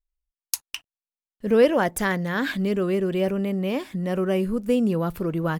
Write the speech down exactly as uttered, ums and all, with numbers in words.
Rũũĩ rwa Tana nĩ rũũĩ rũrĩa rũnene na rũraihu thĩinĩ wa bũrũri wa